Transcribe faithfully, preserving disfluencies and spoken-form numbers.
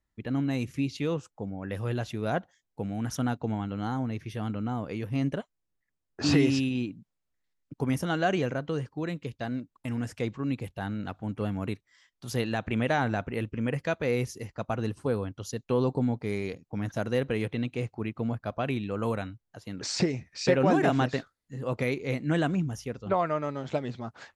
habitan un edificio como lejos de la ciudad, como una zona como abandonada, un edificio abandonado. Ellos entran Sí, sí. y comienzan a hablar y al rato descubren que están en un escape room y que están a punto de morir. Entonces, la primera, la pri- el primer escape es escapar del fuego. Entonces, todo como que comienza a arder, pero ellos tienen que descubrir cómo escapar y lo logran haciendo. Sí, sé Pero no cuál era dices. mate, ok, eh, no es la misma, ¿cierto? No, no, no, no es la misma.